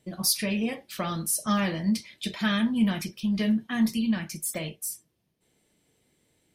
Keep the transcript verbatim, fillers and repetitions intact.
in Australia, France, Ireland, Japan, United Kingdom, and the United States.